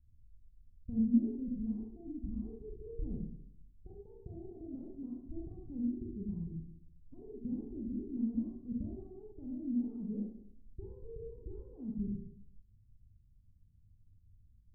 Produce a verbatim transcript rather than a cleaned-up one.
તમને વિશ્વાસ નહીં થાય કે શું થયું? કંડક્ટરે મને બસમાં ખોટા સ્થળની ટિકિટ આપી અને જ્યાં સુધી મારા ઉતરવાનો સમય ન આવ્યો ત્યાં સુધી મેં ધ્યાન ન આપ્યું.